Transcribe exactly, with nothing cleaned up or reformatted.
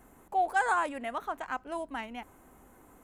กูก็รออยู่เนี่ยว่าเขาจะอัพรูปไหมเนี่ย